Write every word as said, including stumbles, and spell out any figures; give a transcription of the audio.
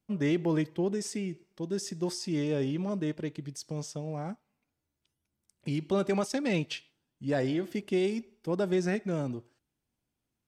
mandei, bolei todo esse, todo esse dossiê aí, mandei para a equipe de expansão lá e plantei uma semente. E aí eu fiquei toda vez regando.